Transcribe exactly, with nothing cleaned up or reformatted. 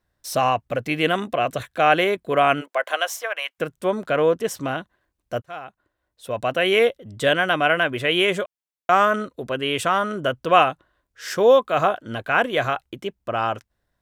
सा प्रतिदिनं प्रातःकाले कुरान् पठनस्य नेतृत्वं करोति स्म तथा स्वपतये जननमरणविषयेषु अमूल्यान् उपदेशान् दत्त्वा शोकः न कार्यः इति प्रार्थयति।